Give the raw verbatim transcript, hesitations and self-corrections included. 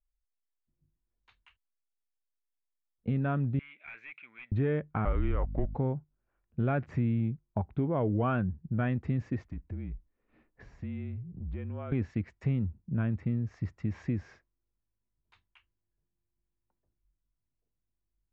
Nnamdi Azikiwe jẹ́ ààrẹ àkọ́kọ́ láti October first, nineteen sixty-three sí January sixteenth, nineteen sixty-six.